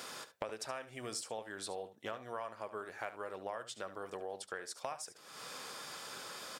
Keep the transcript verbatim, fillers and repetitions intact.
By the time he was twelve years old, young Ron Hubbard had read a large number of the world's greatest classics.